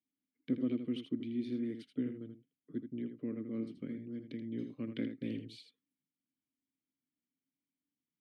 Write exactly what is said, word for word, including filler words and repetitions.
Developers could easily experiment with new protocols by inventing new contact names.